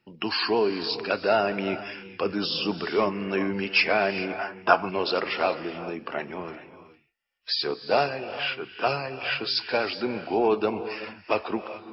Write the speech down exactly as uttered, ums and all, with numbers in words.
Душой с годами под иззубренною мечами, давно заржавленной броней. Все дальше, дальше с каждым годом вокруг